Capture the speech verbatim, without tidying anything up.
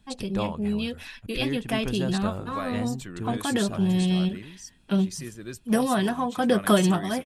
kiểu như, như u ét u ca thì nó, nó không có được, ừ, đúng rồi, nó không có được cởi mở ấy.